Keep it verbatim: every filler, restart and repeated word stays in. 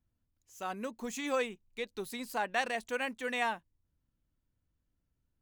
ਸਾਨੂੰ ਖੁਸ਼ੀ ਹੋਈ ਕਿ ਤੁਸੀਂ ਸਾਡਾ ਰੈਸਟੋਰੈਂਟ ਚੁਣਿਆ।